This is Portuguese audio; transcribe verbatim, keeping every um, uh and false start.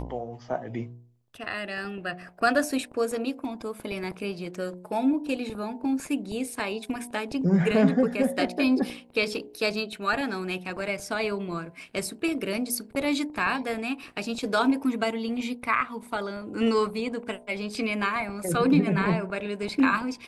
bom, sabe? Caramba! Quando a sua esposa me contou, eu falei, não acredito, como que eles vão conseguir sair de uma cidade grande? Porque a cidade que a gente, que a gente, que a gente mora, não, né? Que agora é só eu moro. É super grande, super agitada, né? A gente dorme com os barulhinhos de carro falando no ouvido pra gente ninar, é um som de ninar, é o barulho dos carros.